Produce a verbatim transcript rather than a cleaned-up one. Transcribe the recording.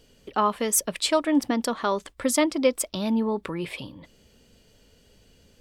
The Office of Children's Mental Health presented its annual briefing.